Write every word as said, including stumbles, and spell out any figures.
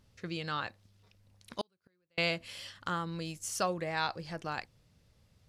trivia night. All the crew were there. Um, we sold out. We had like